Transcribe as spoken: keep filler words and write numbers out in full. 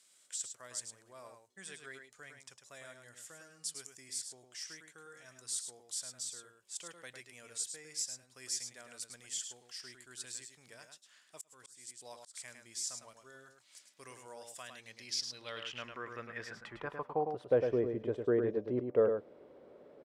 surprisingly well. Here's a great prank to play on your friends with the Skulk Shrieker and the Skulk Sensor. Start by digging out a space and placing down as many Skulk Shriekers as you can get. Of course, these blocks can be somewhat rare, but overall finding a decently large number of them isn't too difficult, especially if you just raided a deep dark